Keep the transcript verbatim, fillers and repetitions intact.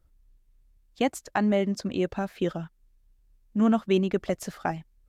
Jetzt anmelden zum Ehepaar Vierer. Nur noch wenige Plätze frei.